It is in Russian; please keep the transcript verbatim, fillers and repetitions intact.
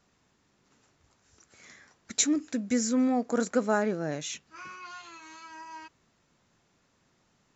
почему ты безумолку разговариваешь